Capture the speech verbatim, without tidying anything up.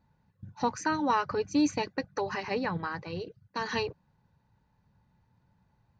學生話佢知石壁道係喺油麻地，但係